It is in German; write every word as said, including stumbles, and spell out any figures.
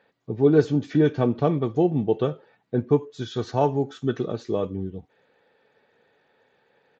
Obwohl es mit viel Tamtam beworben wurde, entpuppt sich das Haarwuchsmittel als Ladenhüter.